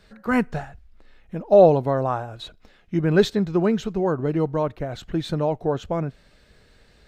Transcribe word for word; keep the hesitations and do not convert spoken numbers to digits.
Grant that in all of our lives. You've been listening to the Wings with the Word radio broadcast. Please send all correspondence